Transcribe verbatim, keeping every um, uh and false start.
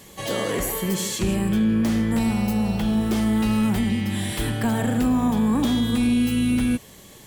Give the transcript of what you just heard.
То есть священной коровы.